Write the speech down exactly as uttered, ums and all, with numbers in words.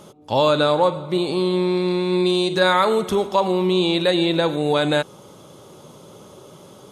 قال رب إني دعوت قومي ليلا ونهارا